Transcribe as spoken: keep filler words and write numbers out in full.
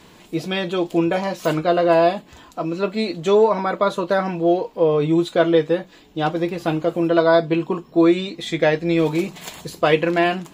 इसमें जो कुंडा है सन का लगाया है। अब मतलब कि जो हमारे पास होता है हम वो यूज कर लेते हैं। यहाँ पे देखिए सन का कुंडा लगाया है, बिल्कुल कोई शिकायत नहीं होगी। स्पाइडरमैन